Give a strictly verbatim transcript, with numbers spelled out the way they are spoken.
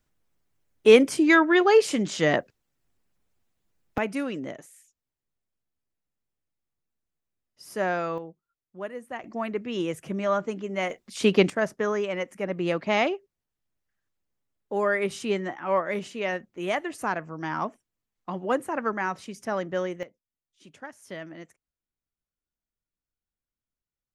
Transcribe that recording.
into your relationship by doing this. So what is that going to be? Is Camila thinking that she can trust Billy and it's going to be okay? Or is she in the, or is she at the other side of her mouth? On one side of her mouth, she's telling Billy that she trusts him and it's